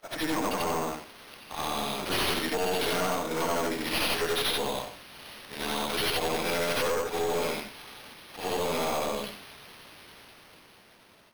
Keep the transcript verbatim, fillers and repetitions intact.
you know, uh, uh, this would be falling down, and all these strips law. You know, just going there, start pulling, pulling, uh,